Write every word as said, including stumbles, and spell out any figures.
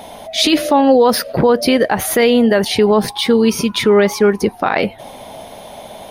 Chiffon was quoted as saying that she was too easy to recertify.